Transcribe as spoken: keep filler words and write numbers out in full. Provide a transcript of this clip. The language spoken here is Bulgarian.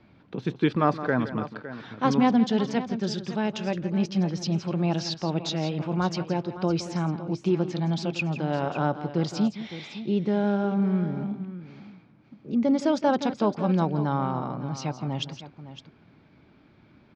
То си стои в нас, крайна сметка. Аз мятам, че рецептата за това е човек да наистина да се информира с повече информация, която той сам отива целенасочено да а, потърси и да, и да не се оставя чак толкова много на, на всяко нещо.